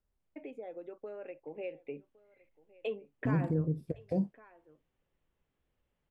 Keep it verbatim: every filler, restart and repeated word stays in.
y si algo yo puedo recogerte. En Ok, caso, perfecto.